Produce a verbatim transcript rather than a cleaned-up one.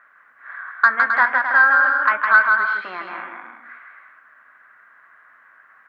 On this episode, I talked with Shannon.